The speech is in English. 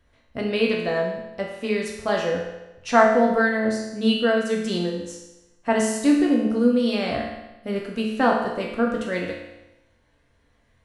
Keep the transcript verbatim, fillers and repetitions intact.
and made of them, at fear's pleasure, charcoal burners, Negroes, or demons, had a stupid and gloomy air, and it could be felt that they perpetrated